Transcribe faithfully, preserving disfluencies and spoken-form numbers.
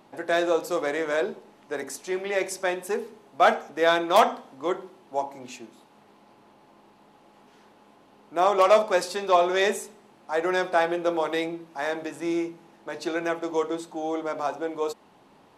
advertise also very well. They're extremely expensive, but they are not good walking shoes. Now, a lot of questions always. I don't have time in the morning. I am busy. My children have to go to school. My husband goes.